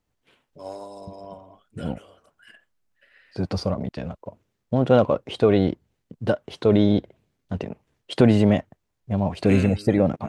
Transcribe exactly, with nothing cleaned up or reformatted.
ああ、なるうん、ほど。ずっと空見て、なんか、本当になんか一人、だ、一人、なんていうの、独り占め、山を独り占めしてるような感